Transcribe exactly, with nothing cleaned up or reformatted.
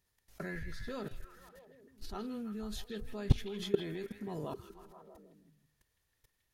Режиссер Санӑн велосипедпа ҫул ҫӳреве тытмаллах.